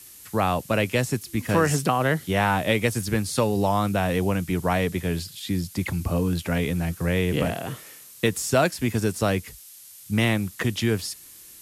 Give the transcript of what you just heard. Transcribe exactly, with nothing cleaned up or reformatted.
route, but I guess it's because for his daughter. Yeah, I guess it's been so long that it wouldn't be right because she's decomposed right in that grave. Yeah, but it sucks because it's like, man, could you have